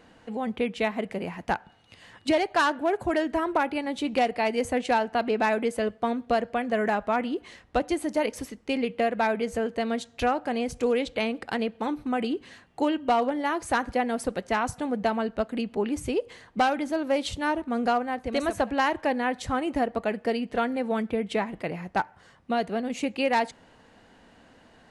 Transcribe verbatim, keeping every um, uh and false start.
Wanted જાહેર કર્યા હતા। જ્યારે કાગવડ ખોડલધામ પાટિયા નજીક ગેરકાયદેસર ચાલતા બે બાયોડીઝલ પંપ પર પણ દરોડા પાડી પચીસ હજાર એકસો સિત્તેર લીટર બાયોડીઝલ તેમજ ટ્રક અને સ્ટોરેજ ટેન્ક અને પંપ મળી કુલ બાવન લાખ સાત હજાર નવસો પચાસનો મુદ્દામાલ પકડી પોલીસે બાયોડીઝલ વેચનાર, મંગાવનાર તેમજ સપ્લાયર કરનાર છ ની ધરપકડ કરી ત્રણને વોન્ટેડ જાહેર કર્યા હતા। મહત્વનું છે કે રાજ